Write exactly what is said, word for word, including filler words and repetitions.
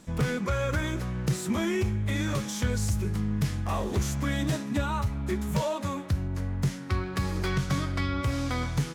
Прибери, змий і очисти, а у шпині дня під воду